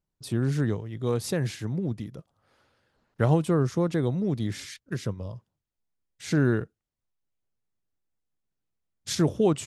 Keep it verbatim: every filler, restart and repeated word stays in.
其实是有一个现实目的的。然后就是说这个目的是什么？是是获取